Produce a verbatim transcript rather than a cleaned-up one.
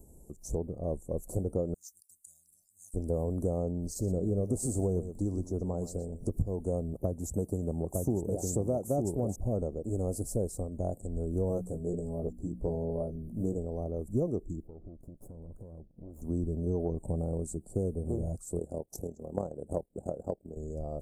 of children, of, of kindergartners having their own guns. You know, you know, this is a way of delegitimizing the pro-gun by just making them look foolish. So that that's one part of it. You know, as I say, so I'm back in New York. I'm meeting a lot of people. I'm meeting a lot of younger people who keep saying, like, oh, I was reading your work when I was a kid, and it actually helped change my mind. It helped it helped me. Uh,